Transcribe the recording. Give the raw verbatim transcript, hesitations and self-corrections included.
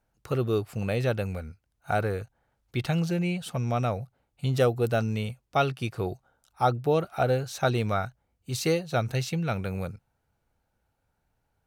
फोरबो खुंनाय जादोंमोन आरो बिथांजोनि सन्मानाव हिन्जाव गोदाननि पालकीखौ आकबर आरो सलीमआ इसे जानथायसिम लांदोंमोन।